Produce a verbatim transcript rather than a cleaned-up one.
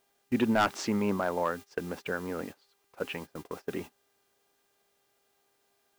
"You did not see me, my lord," said Mister Emilius, with touching simplicity.